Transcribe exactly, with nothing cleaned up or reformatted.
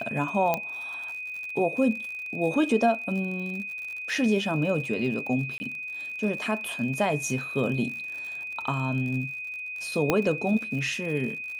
然后我会我会觉得，嗯，世界上没有绝对的公平，就是它存在即合理。嗯，所谓的公平是